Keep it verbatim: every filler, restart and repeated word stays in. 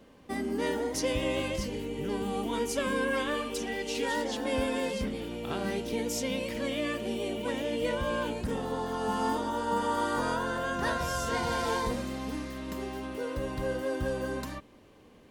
No one's around to judge me. I can see clearly when you're gone. I said